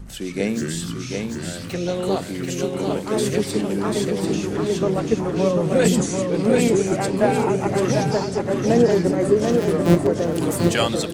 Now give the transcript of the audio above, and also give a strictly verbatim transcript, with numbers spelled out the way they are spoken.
Three games, three games. Give them luck, give them luck. I'm the luck in the world. John is a